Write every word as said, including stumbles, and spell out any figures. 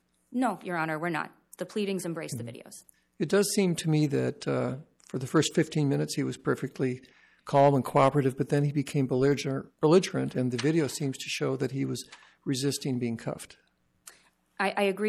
No, Your Honor, we're not. The pleadings embrace mm-hmm. the videos. It does seem to me that uh, for the first fifteen minutes he was perfectly calm and cooperative, but then he became belligerent, and the video seems to show that he was resisting being cuffed. I, I agree.